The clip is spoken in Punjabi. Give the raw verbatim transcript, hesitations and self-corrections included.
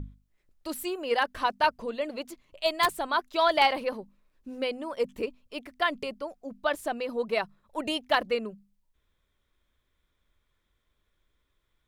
ਤੁਸੀਂ ਮੇਰਾ ਖਾਤਾ ਖੋਲ੍ਹਣ ਵਿੱਚ ਇੰਨਾ ਸਮਾਂ ਕਿਉਂ ਲੈ ਰਹੇ ਹੋ? ਮੈਨੂੰ ਇੱਥੇ ਇੱਕ ਘੰਟੇ ਤੋਂ ਉੱਪਰ ਸਮੇਂ ਹੋ ਗਿਆ ਉਡੀਕ ਕਰਦੇ ਨੂੰ!